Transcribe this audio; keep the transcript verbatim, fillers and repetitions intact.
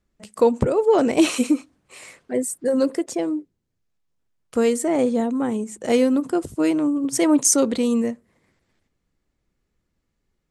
Que comprovou, né? Mas eu nunca tinha. Pois é, jamais. Aí eu nunca fui, não, não sei muito sobre ainda.